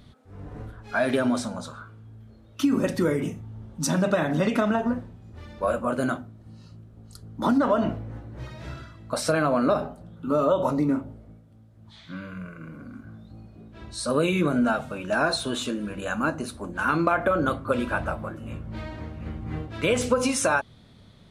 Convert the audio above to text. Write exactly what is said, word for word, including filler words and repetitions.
Idea मसँग छ। के हो यार त्यो आइडिया? जान्न पाए हामीलाई नि काम लाग्ला। भयो पर्दैन। भन्न भन्। कसैलाई नभन् ल। ल भन्दिन। सबैभन्दा पहिला सोसियल मिडियामा त्यसको नामबाट नक्कली खाता खोल्ने, त्यसपछि साथ